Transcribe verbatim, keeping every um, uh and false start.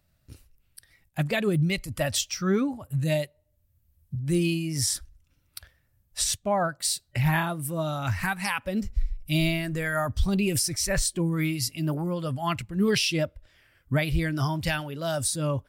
I've got to admit that that's true, that these sparks have uh, have happened, and there are plenty of success stories in the world of entrepreneurship right here in the hometown we love. So